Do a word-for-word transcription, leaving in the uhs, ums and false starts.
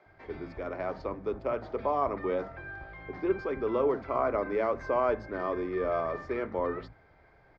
because it's got to have something to touch the bottom with. It looks like the lower tide on the outsides now, the uh, sandbars